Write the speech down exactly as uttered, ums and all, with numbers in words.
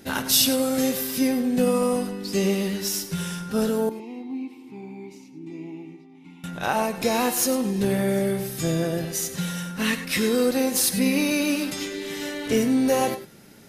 Not sure if you know this, but when we first met, I got so nervous I couldn't speak. In that